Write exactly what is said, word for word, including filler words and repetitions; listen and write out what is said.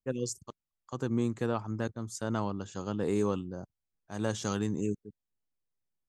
كده يا اسطى، خاطب مين كده؟ وعندها كام سنة؟ ولا شغالة ايه؟ ولا اهلها شغالين ايه وكده؟